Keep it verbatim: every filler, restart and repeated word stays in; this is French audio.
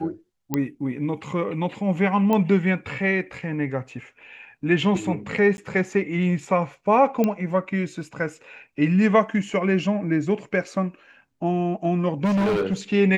Oui, oui, oui. Notre, notre environnement devient très, très négatif. Les gens sont Mhm. très stressés et ils ne savent pas comment évacuer ce stress. Et ils l'évacuent sur les gens, les autres personnes, en, en leur C'est donnant tout vrai. ce qui est